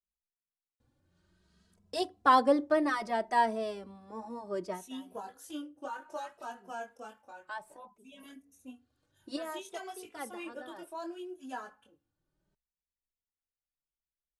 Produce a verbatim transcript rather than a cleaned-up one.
एक पागलपन आ जाता है, मोह हो जाता Sim, है। claro que sim, claro, claro, claro, claro, claro, claro. आसक्ति। Obviamente que sim. ये Mas isto é uma आसक्ति का situação, eu धागा estou a falar no imediato.